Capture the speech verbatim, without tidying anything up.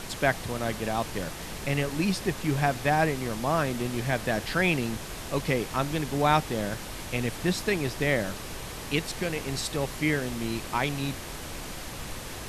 expect when I get out there. And at least if you have that in your mind and you have that training, okay, I'm going to go out there, and if this thing is there, it's going to instill fear in me. I need